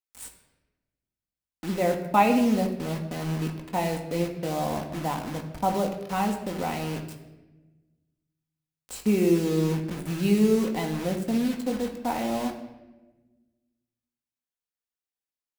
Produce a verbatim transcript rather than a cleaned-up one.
they're fighting this motion because they feel that the public has the right to view and listen to the trial